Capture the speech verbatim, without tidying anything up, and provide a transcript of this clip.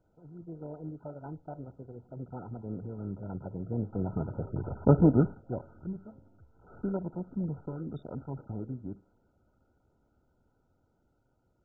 So in die Folge reinstarten, was wir so besprechen, kann man auch mal den Hörern ein paar Dinge sehen, deswegen lassen wir das jetzt lieber. Was mit ist? Ja, finde ich das. Ich will aber trotzdem noch sagen, dass einfach Freude geht.